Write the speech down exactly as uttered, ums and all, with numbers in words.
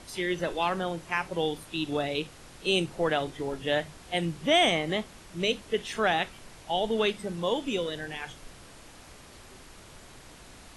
Series at Watermelon Capital Speedway in Cordell, Georgia, and then make the trek all the way to Mobile International